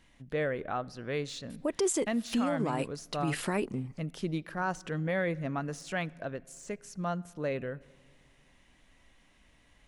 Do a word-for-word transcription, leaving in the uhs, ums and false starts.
Berry observation. What does it and feel like it to be frightened? And Kitty Craster married him on the strength of it six months later.